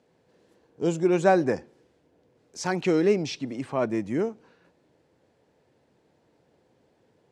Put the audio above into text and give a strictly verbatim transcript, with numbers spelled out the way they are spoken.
Özgür Özel de sanki öyleymiş gibi ifade ediyor.